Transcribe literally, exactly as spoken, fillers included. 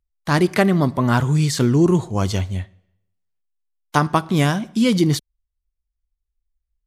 tarikan yang mempengaruhi seluruh wajahnya. Tampaknya ia jenis